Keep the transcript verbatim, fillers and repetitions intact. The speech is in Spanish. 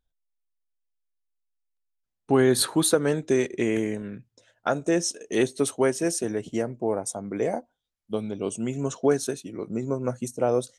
Pues justamente, em, antes estos jueces se elegían por asamblea, donde los mismos jueces y los mismos magistrados